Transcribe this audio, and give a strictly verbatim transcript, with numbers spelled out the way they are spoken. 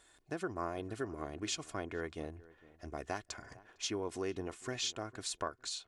Never mind, never mind, we shall find her again, and by that time she will have laid in a fresh stock of sparks.